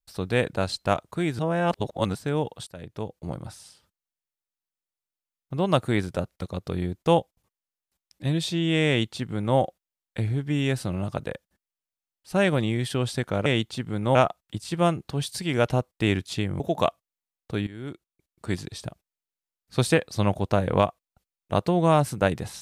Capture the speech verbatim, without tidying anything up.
ストで出したクイズのお見せをしたいと思います。どんなクイズだったかというと、エヌシーエー一部の エフビーエス の中で、最後に優勝してから一部の一番年月が経っているチームはどこかというクイズでした。そしてその答えはラトガース大です。